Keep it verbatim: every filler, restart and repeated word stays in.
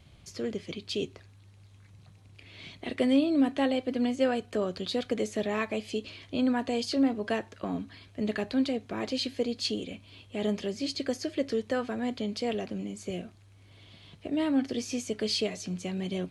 destul de fericit. Dar când în inima ta le ai pe Dumnezeu, ai totul, și oricât de sărac ai fi, în inima ta ești cel mai bogat om, pentru că atunci ai pace și fericire, iar într-o zi știi că sufletul tău va merge în cer la Dumnezeu. Femeia mărturisise că și ea simțea mereu